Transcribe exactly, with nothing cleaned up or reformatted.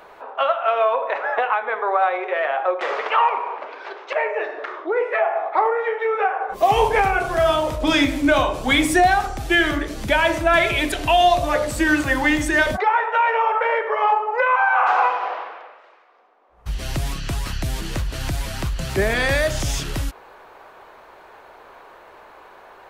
Uh-oh. I remember why, yeah, okay. Oh! Jesus! Weesam! How did you do that? Oh God, bro! Please, no. Weesam? Dude, guys' night, it's all, like, seriously, Weesam. Guys' night on me, bro! No! Fish.